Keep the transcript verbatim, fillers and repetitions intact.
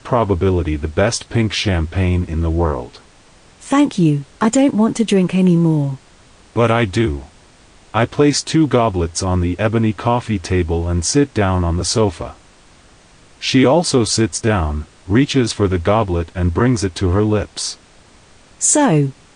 probability the best pink champagne in the world. Thank you, I don't want to drink any more. But I do. I place two goblets on the ebony coffee table and sit down on the sofa. She also sits down, reaches for the goblet and brings it to her lips. So,